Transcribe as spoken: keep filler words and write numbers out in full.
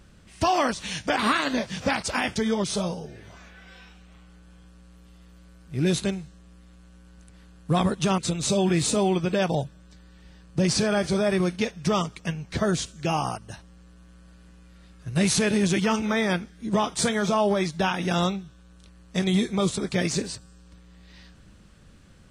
force behind it that's after your soul. You listening? Robert Johnson sold his soul to the devil. They said after that he would get drunk and curse God. And they said he was a young man. Rock singers always die young in the, most of the cases.